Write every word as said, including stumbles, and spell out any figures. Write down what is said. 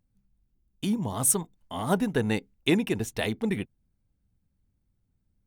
ഈ മാസം ആദ്യം തന്നെ എനിക്ക് എന്റെ സ്റ്റൈപ്പൻഡ് കിട്ടി.